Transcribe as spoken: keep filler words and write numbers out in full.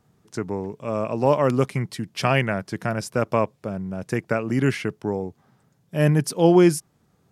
Uh, a lot are looking to China to kind of step up and uh, take that leadership role. And it's always